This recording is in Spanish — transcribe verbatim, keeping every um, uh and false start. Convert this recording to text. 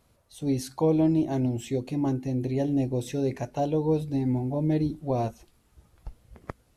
Swiss Colony anunció que mantendría el negocio de catálogos de Montgomery Ward.